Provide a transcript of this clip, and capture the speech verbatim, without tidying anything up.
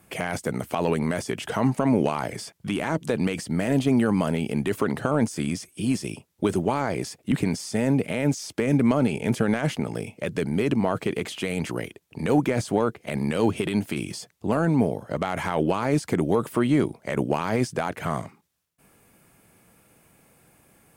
Cast and the following message come from Wise, the app that makes managing your money in different currencies easy. With Wise, you can send and spend money internationally at the mid-market exchange rate. No guesswork and no hidden fees. Learn more about how Wise could work for you at wise dot com.